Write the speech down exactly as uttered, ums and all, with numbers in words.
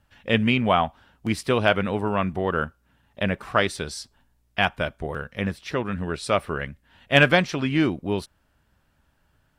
And meanwhile, we still have an overrun border and a crisis at that border, and it's children who are suffering. And eventually you will